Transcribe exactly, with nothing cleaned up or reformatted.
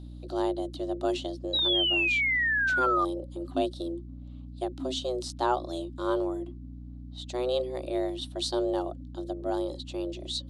I glided through the bushes and underbrush, trembling and quaking, yet pushing stoutly onward, straining her ears for some note of the brilliant strangers.